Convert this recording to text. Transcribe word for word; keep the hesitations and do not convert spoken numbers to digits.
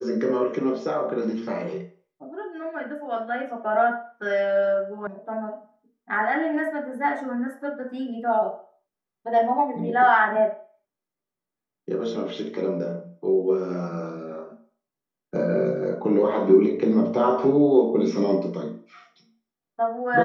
الجامعة والكلمة في ساعة وكده تدفع عليه. المفروض ان هم يضيفوا والله فقرات آه، جوه المؤتمر، على الاقل الناس ما تزهقش والناس تفضل تيجي تقعد، بدل ما هم مش بيلاقوا اعداد. يا باشا ما فيش الكلام ده. هو آه كل واحد بيقول الكلمة بتاعته، وكل سنة وأنت طيب. طب و... بس